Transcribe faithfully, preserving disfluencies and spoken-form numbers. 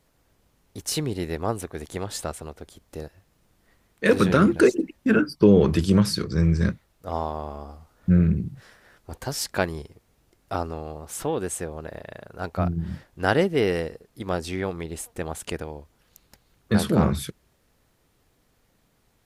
いちミリで満足できました、その時って。やっぱ徐々に減らして。段階的に減らすとできますよ、全然。ああ、うん。まあ、確かに、あのそうですよね。なんか、うん。慣れで今じゅうよんミリ吸ってますけど、え、なんか、そうなんですよ。